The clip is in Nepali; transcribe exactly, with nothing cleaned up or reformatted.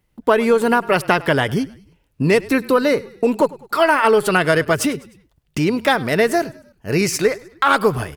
परियोजना प्रस्तावका लागि नेतृत्वले उनको कडा आलोचना गरेपछि टिमका म्यानेजर रिसले आगो भए।